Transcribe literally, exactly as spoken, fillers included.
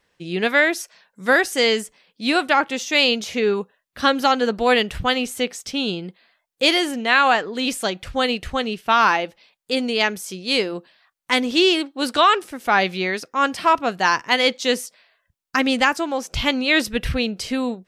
universe versus you have Doctor Strange who comes onto the board in twenty sixteen. It is now at least like twenty twenty-five in the M C U. And he was gone for five years on top of that. And it just, I mean, that's almost ten years between two